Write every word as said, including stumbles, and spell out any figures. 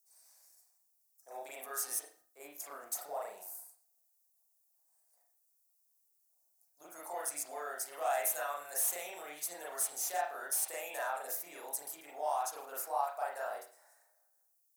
And we'll be in verses eight through twenty. Luke records these words. He writes, "Now in the same region there were some shepherds staying out in the fields and keeping watch over their flock by night.